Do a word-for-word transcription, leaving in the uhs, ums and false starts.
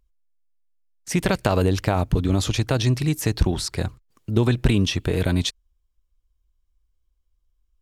Si trattava del capo di una società gentilizia etrusca, dove il principe era necessario